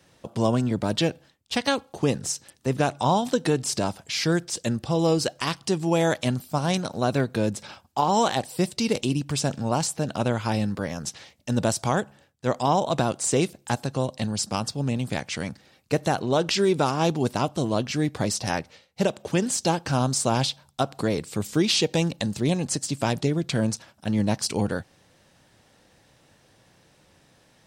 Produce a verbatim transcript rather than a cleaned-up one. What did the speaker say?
Blowing your budget? Check out Quince. They've got all the good stuff, shirts and polos, activewear, and fine leather goods, all at fifty to eighty percent less than other high-end brands. And the best part? They're all about safe, ethical, and responsible manufacturing. Get that luxury vibe without the luxury price tag. Hit up quince.com slash upgrade for free shipping and three sixty-five day returns on your next order.